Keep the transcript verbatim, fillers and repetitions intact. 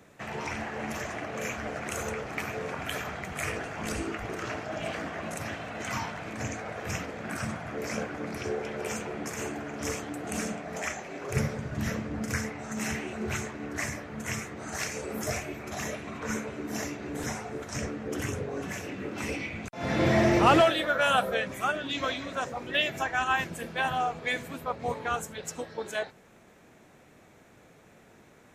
Hallo liebe Werder-Fans, hallo lieber User vom Lebenssack eins, im Werder Bremen Fußball-Podcast mit Scoop und Sepp.